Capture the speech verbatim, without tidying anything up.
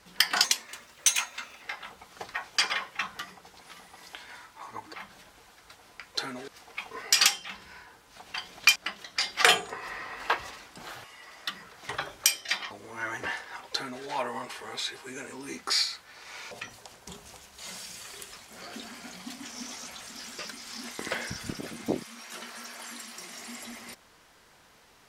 Turn on. Wiring. I'll turn the water on first, see if we got any leaks.